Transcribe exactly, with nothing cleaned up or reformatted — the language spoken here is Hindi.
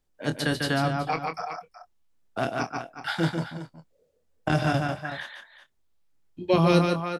अच्छा अच्छा आप अ- अ- अ- बहुत